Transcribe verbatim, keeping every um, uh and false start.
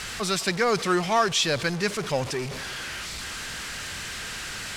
It allows us to go through hardship and difficulty.